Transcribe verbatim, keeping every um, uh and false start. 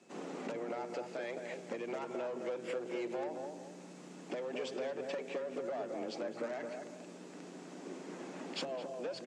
They were not to think. They did not know good from evil. They were just there to take care of the garden. Isn't that correct? So this